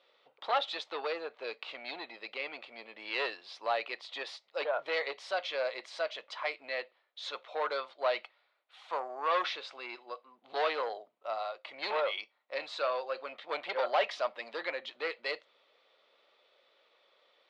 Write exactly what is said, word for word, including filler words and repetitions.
Plus, just the way that the community, the gaming community is, like, it's just, like, yeah. there, it's such a, it's such a tight-knit, supportive, like, ferociously lo- loyal uh, community. Loyal. And so, like, when when people yeah. like something, they're gonna, they, they